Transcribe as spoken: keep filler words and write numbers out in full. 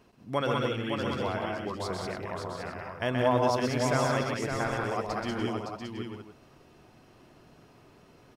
One of the main reasons why it works so well. And while this may sound like it has a lot to do with